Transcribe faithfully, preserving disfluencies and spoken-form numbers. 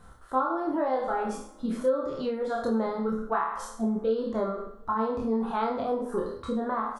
Following her advice, he filled the ears of the men with wax and bade them bind him hand and foot to the mast.